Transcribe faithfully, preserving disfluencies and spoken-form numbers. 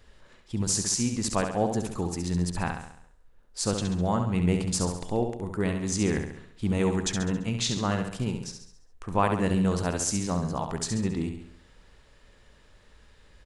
He must succeed despite all difficulties in his path. Such an one may make himself Pope or Grand Vizier. He may overturn an ancient line of kings, provided that he knows how to seize on his opportunity.